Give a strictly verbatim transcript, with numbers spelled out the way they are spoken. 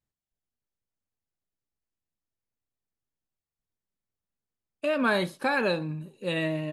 É, mas, cara,